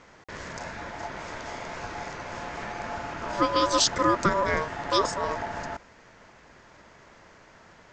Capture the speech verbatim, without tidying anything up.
Выглядишь круто на песне.